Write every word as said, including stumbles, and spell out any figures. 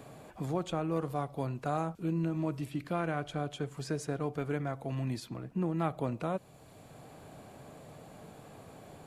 vocea lor va conta în modificarea a ceea ce fusese rău pe vremea comunismului. Nu, n-a contat.